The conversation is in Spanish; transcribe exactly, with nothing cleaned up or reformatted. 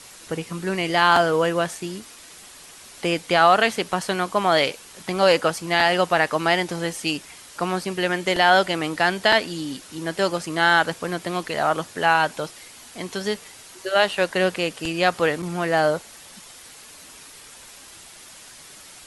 por ejemplo, un helado o algo así, te, te ahorra ese paso, no como de tengo que cocinar algo para comer, entonces sí, como simplemente helado que me encanta y, y no tengo que cocinar, después no tengo que lavar los platos. Entonces, sin duda yo creo que, que iría por el mismo lado.